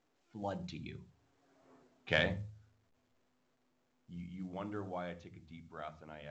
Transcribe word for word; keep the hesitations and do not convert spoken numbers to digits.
flood to you. Okay? You, you wonder why I take a deep breath and I